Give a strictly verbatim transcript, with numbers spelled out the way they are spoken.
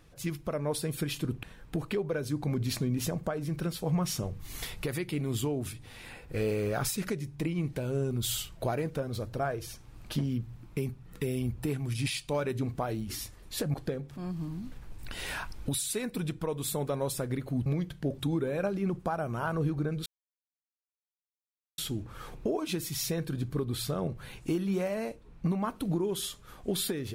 para a nossa infraestrutura, porque o Brasil, como eu disse no início, é um país em transformação. Quer ver quem nos ouve? É, há cerca de trinta anos, quarenta anos atrás, que em, em termos de história de um país, isso é muito tempo, uhum. o centro de produção da nossa agricultura, muito cultura, era ali no Paraná, no Rio Grande do Sul. Hoje esse centro de produção, ele é no Mato Grosso, ou seja,